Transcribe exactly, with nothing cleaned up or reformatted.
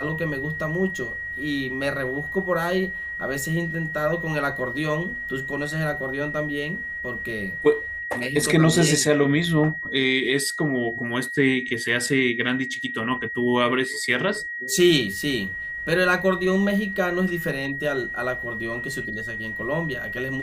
algo que me gusta mucho y me rebusco por ahí. A veces he intentado con el acordeón. ¿Tú conoces el acordeón también? Porque pues, es que no también... sé si sea lo mismo. Eh, es como, como este que se hace grande y chiquito, ¿no? Que tú abres y cierras. Sí, sí. Pero el acordeón mexicano es diferente al, al acordeón que se utiliza aquí en Colombia. Aquel es muy